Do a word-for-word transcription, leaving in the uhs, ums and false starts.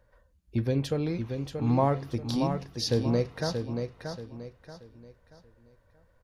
Eventually, Eventually Mark the Kid Cerneka